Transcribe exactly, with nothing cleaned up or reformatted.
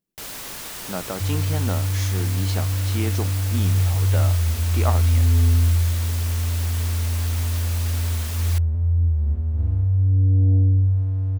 那到今天呢，是理想接种疫苗的第二天。